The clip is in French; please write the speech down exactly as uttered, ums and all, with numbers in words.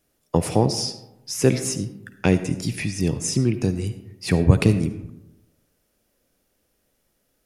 En France, celle-ci a été diffusée en simultané sur Wakanim.